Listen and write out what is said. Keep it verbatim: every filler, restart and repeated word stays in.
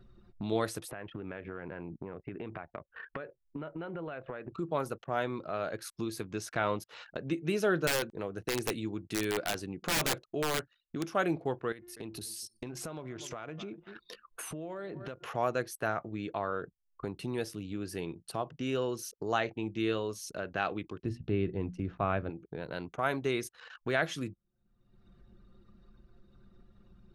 more substantially measure and, and you know see the impact of. But nonetheless, right, the coupons, the Prime uh, exclusive discounts, uh, th these are the you know the things that you would do as a new product, or you would try to incorporate into in some of your strategy for the products that we are continuously using. Top deals, lightning deals uh, that we participate in T five and and Prime days. We actually